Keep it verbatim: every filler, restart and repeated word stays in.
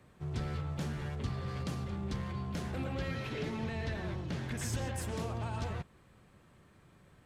And the rain came down, cassettes were out.